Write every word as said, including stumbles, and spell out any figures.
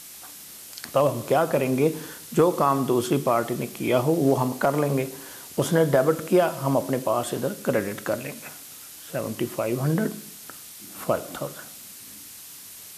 तब हम क्या करेंगे, जो काम दूसरी पार्टी ने किया हो वो हम कर लेंगे। उसने डेबिट किया, हम अपने पास इधर क्रेडिट कर लेंगे। Seventy five hundred five thousand